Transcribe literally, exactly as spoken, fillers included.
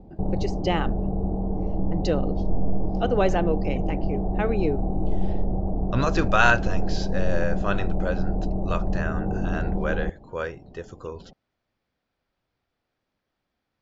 but just damp and dull. Otherwise, I'm okay, thank you. How are you? I'm not too bad, thanks. Uh, finding the present lockdown and weather quite difficult.